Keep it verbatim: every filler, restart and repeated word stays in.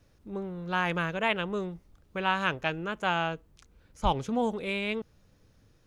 มึงไลน์มาก็ได้นะมึงเวลาห่างกันน่าจะสองชั่วโมงเอง